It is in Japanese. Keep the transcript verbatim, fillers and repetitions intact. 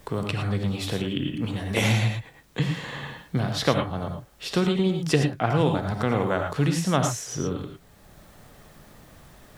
僕は基本的に一人身なんでまあしかもあの一人身じゃあろうがなかろうがクリスマス